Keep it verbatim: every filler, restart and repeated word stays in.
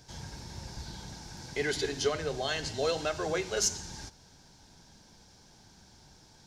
Interested in joining the Lions loyal member waitlist?